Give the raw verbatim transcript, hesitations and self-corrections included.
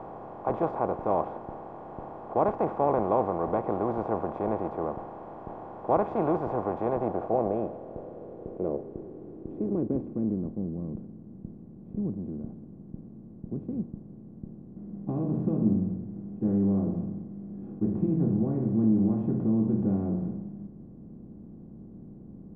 I just had a thought. What if they fall in love and Rebecca loses her virginity to him? What if she loses her virginity before me? No. She's my best friend in the whole world. She wouldn't do that. Would she? All of a sudden, there he was, with teeth as white as when you wash your clothes with Daz.